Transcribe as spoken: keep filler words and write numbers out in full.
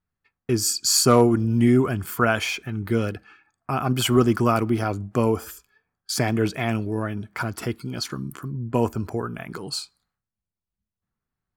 is so new and fresh and good. I'm just really glad we have both Sanders and Warren kind of taking us from, from both important angles.